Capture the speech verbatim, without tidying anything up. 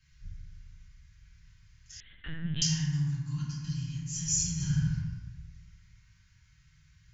Новый год, привет, соседа.